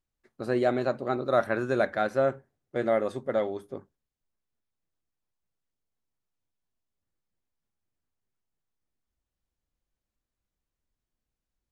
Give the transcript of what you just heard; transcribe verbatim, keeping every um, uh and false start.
Entonces ya me está tocando trabajar desde la casa, pues la verdad súper a gusto.